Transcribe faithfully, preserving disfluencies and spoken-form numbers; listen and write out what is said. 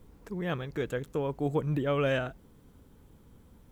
ทุกอย่างมันเกิดจากตัวกูคนเดียวเลยอะ